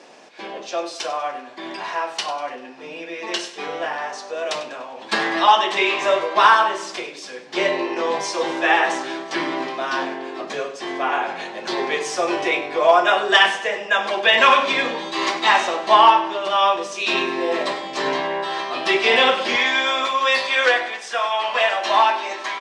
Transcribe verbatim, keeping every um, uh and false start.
A jump start and a half heart, and maybe this will last, but oh no. All the days of the wild escapes are getting old so fast. Through the mire, I built a fire and hope it's someday gonna last. And I'm hoping on you as I walk along this evening. I'm thinking of you with your records on when I'm walking through.